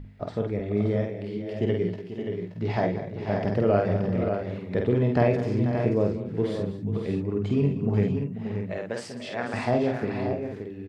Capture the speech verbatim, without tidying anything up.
اطفال جانبيه كتيره جدا كتيره جدا. دي حاجه دي حاجه هتعتمد عليها. انت تقول ان انت عايز تزيد في الوزن، بص البروتين مهم، آه، بس مش اهم حاجه في ال-